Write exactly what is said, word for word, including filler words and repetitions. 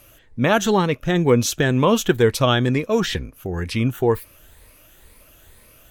Magellanic penguins spend most of their time in the ocean, foraging for